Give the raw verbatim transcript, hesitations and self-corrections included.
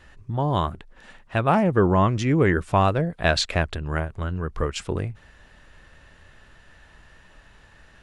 "Maud, have I ever wronged you or your father?" asked Captain Ratlin reproachfully.